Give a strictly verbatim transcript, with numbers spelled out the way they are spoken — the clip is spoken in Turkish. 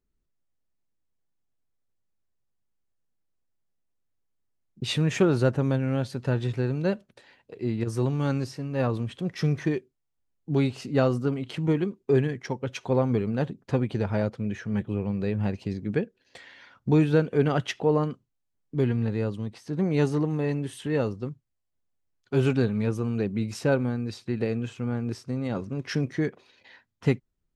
Şimdi şöyle, zaten ben üniversite tercihlerimde e, yazılım mühendisliğini de yazmıştım. Çünkü bu iki, yazdığım iki bölüm önü çok açık olan bölümler. Tabii ki de hayatımı düşünmek zorundayım herkes gibi. Bu yüzden önü açık olan bölümleri yazmak istedim. Yazılım ve endüstri yazdım. Özür dilerim, yazılım değil. Bilgisayar mühendisliği ile endüstri mühendisliğini yazdım. Çünkü